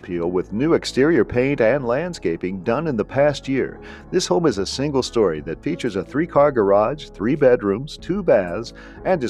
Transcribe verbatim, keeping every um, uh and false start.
appeal with new exterior paint and landscaping done in the past year. This home is a single story that features a three-car garage, three bedrooms, two baths, and is